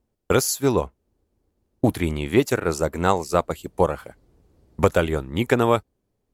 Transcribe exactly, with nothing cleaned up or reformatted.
Рассвело. Утренний ветер разогнал запахи пороха. Батальон Никонова